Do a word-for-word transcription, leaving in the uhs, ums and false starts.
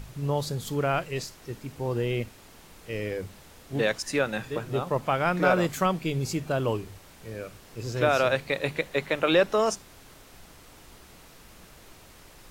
no censura este tipo de eh, de acciones, de, pues, ¿no? de propaganda claro. de Trump que incita al odio. Eh, ese es claro, el... es, que, es, que, es que en realidad todos